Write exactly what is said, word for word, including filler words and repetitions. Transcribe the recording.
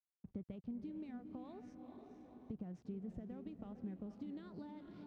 that they can do miracles, because Jesus said there will be false miracles. Do not let